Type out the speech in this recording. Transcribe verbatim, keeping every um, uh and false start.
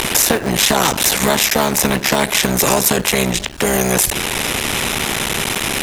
Certain shops, restaurants, and attractions also changed during this